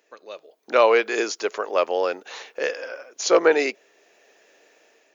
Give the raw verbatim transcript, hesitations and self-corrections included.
different level. No, it is different level. And uh, so many